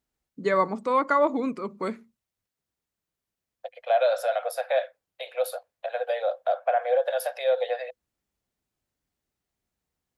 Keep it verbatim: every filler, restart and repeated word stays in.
Llevamos todo a cabo juntos, pues. Es que claro, o sea, una cosa es que, incluso, es lo que te digo, ah, para mí hubiera tenido sentido que ellos